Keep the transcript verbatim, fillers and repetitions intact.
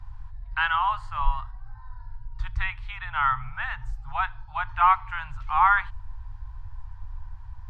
And also, to take heed in our midst, what, what doctrines are